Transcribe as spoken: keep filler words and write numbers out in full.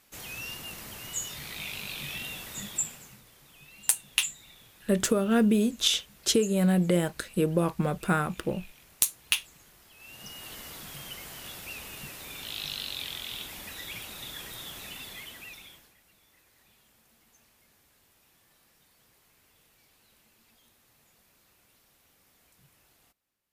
Lacwak abic tye gin adek i bok ma papo.